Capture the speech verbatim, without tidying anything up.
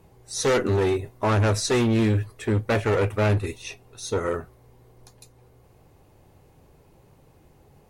Certainly I have seen you to better advantage, sir.